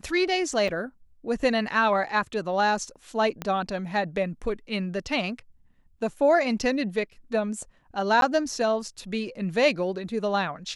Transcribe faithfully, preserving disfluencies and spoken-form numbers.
Three days later, within an hour after the last flight Dontum had been put in the tank, the four intended victims allowed themselves to be inveigled into the lounge.